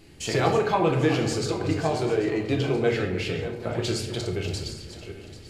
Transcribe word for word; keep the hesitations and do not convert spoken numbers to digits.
See, I'm going to call it a vision system. He calls it a, a digital measuring machine, which is just a vision system.